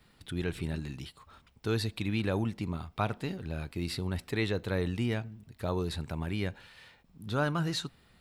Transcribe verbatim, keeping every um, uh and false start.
estuviera al final del disco. Entonces escribí la última parte, la que dice: una estrella trae el día, de Cabo de Santa María. Yo además de eso